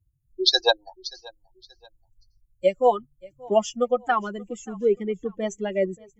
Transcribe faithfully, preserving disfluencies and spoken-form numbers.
এখন প্রশ্নকর্তা আমাদেরকে শুধু এখানে একটু প্যাচ লাগাই দিচ্ছে,